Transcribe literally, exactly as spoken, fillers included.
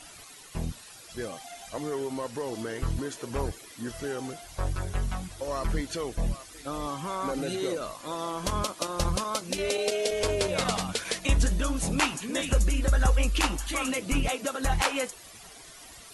Yeah, I'm here with my bro, man, Mister Bo. You feel me? R I P two. Uh-huh, yeah, uh-huh, uh-huh, yeah. Introduce me, Mister B double O N Key, from that D A double L A S.